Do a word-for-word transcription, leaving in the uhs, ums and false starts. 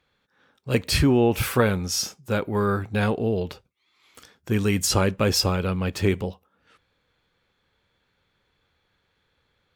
Like two old friends that were now old, they laid side by side on my table.